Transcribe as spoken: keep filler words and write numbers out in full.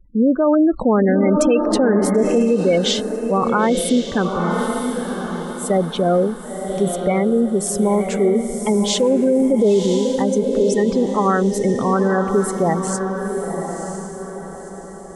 You go in the corner and take turns licking the dish while I see company," said Joe, disbanding his small troop and shouldering the baby as if presenting arms in honor of his guest.